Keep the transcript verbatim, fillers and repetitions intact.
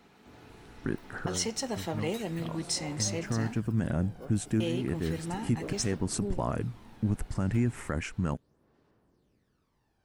El setze de febrer de mil vuit-cents setze, ell confirma aquesta...